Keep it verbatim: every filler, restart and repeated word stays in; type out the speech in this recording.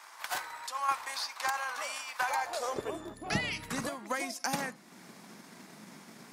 Told my bitch she gotta leave, I got company. Did the race, I had